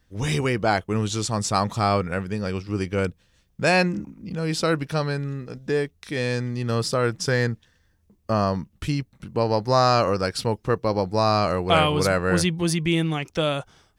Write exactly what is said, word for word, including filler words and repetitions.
way, way back when it was just on SoundCloud and everything. Like, it was really good. Then, you know, he started becoming a dick and, you know, started saying um, peep, blah, blah, blah, or like smoke perp, blah, blah, blah, or whatever. Uh, was, whatever. was he was he being like the